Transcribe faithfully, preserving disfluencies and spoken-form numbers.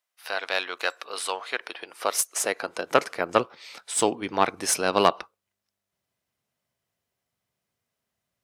fair value gap zone here between first, second and third candle, so we mark this level up.